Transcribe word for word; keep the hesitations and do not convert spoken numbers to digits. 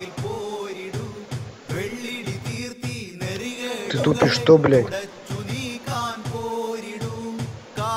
Ты тупишь что, блядь?